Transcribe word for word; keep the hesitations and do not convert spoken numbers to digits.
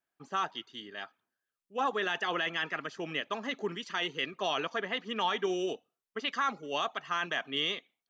ซ่ากี่ทีแล้วว่าเวลาจะเอารายงานการประชุมเนี่ยต้องให้คุณวิชัยเห็นก่อนแล้วค่อยไปให้พี่น้อยดูไม่ใช่ข้ามหัวประธานแบบนี้